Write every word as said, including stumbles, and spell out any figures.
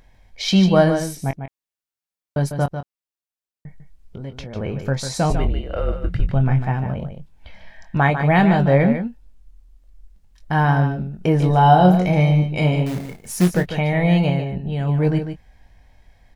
She was my, my was the literally for so many of the people in my family. My grandmother um, is loved and, and super caring and, you know, really